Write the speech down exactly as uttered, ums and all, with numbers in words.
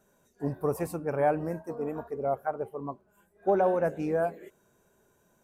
un proceso que realmente tenemos que trabajar de forma colaborativa